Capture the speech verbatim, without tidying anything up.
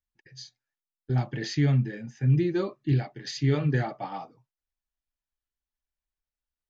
la presión de encendido y la presión de apagado.